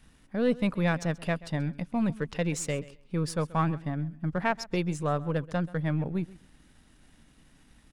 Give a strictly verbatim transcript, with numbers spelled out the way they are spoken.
I really think we ought to have kept him, if only for Teddy's sake. He was so fond of him, and perhaps baby's love would have done for him what we